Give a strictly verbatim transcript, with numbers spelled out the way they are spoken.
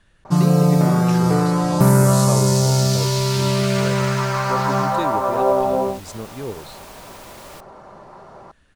What will you do if the other party is not yours?